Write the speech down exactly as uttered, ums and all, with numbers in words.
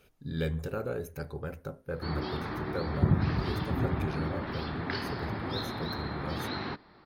L'entrada està coberta per una petita teulada i està flanquejada per dues obertures quadrangulars.